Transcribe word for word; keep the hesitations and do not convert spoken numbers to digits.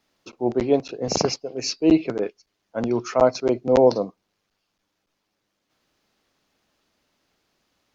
will begin to insistently speak of it, and you'll try to ignore them.